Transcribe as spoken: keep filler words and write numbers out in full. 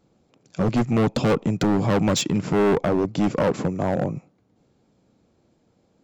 I'll give more thought into how much info I will give out from now on.